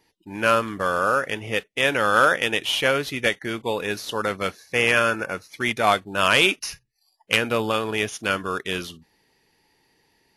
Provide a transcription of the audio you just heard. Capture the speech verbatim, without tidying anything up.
number and hit enter, and it shows you that Google is sort of a fan of Three Dog Night, and the loneliest number is